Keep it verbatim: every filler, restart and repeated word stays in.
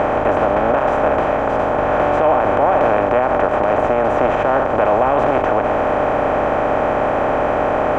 is the mess that it makes. So I bought an adapter for my C N C Shark that allows me to